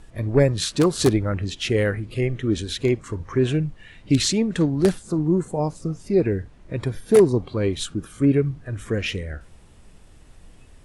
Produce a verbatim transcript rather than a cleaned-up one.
and when, still sitting on his chair, he came to his escape from prison, he seemed to lift the roof off the theatre and to fill the place with freedom and fresh air.